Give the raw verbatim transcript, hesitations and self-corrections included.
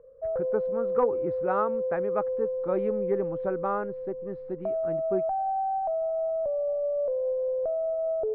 خطس منٛز گوٚو اسلام تمہِ وقتہٕ قٲیِم ییٚلہِ مُسلمان سٔتمہِ صٔدی أنٛدۍ پٔکۍ